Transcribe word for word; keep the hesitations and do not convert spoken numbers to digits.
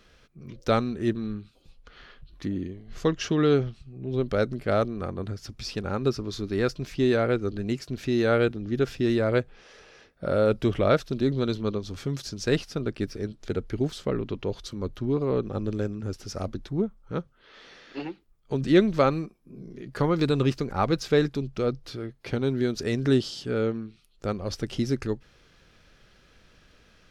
Dann eben die Volksschule in unseren beiden Graden, in anderen heißt es ein bisschen anders, aber so die ersten vier Jahre, dann die nächsten vier Jahre, dann wieder vier Jahre äh, durchläuft und irgendwann ist man dann so fünfzehn, sechzehn, da geht es entweder Berufswahl oder doch zur Matura, in anderen Ländern heißt das Abitur. Ja? Mhm. Und irgendwann kommen wir dann Richtung Arbeitswelt und dort können wir uns endlich ähm, dann aus der Käseglocke